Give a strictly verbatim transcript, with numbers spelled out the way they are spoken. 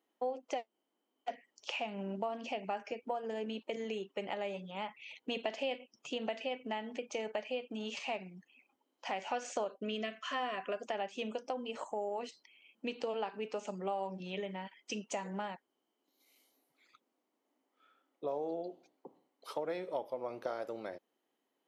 เขาจะ จะแข่งบอล แข่งบาสเกตบอลเลย มีเป็นลีก เป็นอะไรอย่างเงี้ย มีประเทศ ทีมประเทศนั้นไปเจอประเทศนี้แข่ง ถ่ายทอดสด มีนักพากย์ แล้วก็แต่ละทีมก็ต้องมีโคช มีตัวหลัก มีตัวสำรอง งี้เลยนะ จริงจังมาก แล้วเขาได้ออกกำลังกายตรงไหน?